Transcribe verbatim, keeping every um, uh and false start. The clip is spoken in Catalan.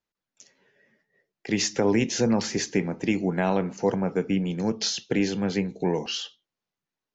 Cristal·litza en el sistema trigonal en forma de diminuts prismes incolors.